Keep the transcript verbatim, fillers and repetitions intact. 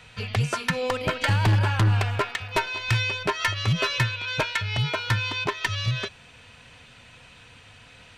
किसी और जा रहा है।